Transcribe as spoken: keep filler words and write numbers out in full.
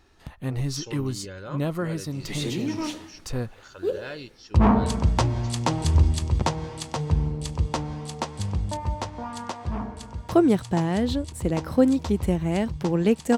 And his it was never his intention to Première page, c'est la chronique littéraire pour lecteurs